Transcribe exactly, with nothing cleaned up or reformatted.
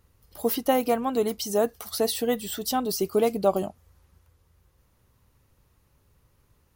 profita également de l'épisode pour s'assurer du soutien de ses collègues d'Orient.